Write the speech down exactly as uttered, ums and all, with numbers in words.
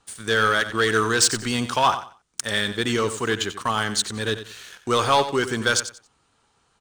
they're at greater risk of being caught. And video footage of crimes committed will help with investigating